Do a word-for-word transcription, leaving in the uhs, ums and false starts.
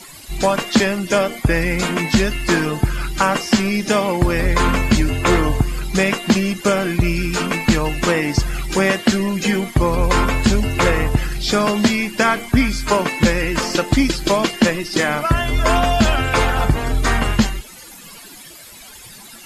Watching the things you do, I see the way you grew. Make me believe your ways. Where do you go to play? Show me that peaceful place, a peaceful place, yeah.